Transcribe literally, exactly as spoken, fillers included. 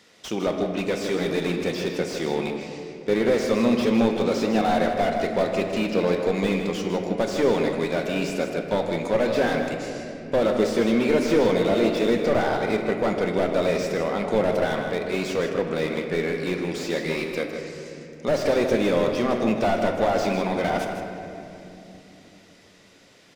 sulla pubblicazione delle intercettazioni. Per il resto non c'è molto da segnalare, a parte qualche titolo e commento sull'occupazione, coi dati Istat poco incoraggianti, poi la questione immigrazione, la legge elettorale e per quanto riguarda l'estero ancora Trump e i suoi problemi per il Russia Gate. La scaletta di oggi, una puntata quasi monografica.